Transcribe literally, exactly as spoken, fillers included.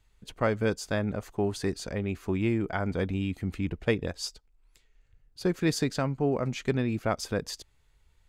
It's private, then of course it's only for you and only you can view the playlist. So for this example, I'm just going to leave that selected.